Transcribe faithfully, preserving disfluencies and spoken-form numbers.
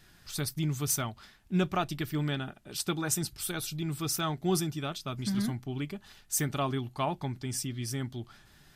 processo de inovação. Na prática, Filomena, estabelecem-se processos de inovação com as entidades da administração uhum. pública, central e local, como tem sido exemplo